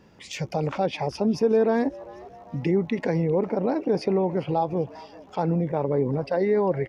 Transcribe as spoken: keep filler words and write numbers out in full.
तनख्वाह शासन से ले रहे हैं, ड्यूटी कहीं और कर रहे हैं, तो ऐसे लोगों के खिलाफ कानूनी कार्रवाई होना चाहिए और